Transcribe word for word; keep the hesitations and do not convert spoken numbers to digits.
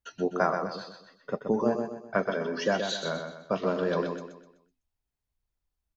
vocals que puguen agreujar-se per la realitat.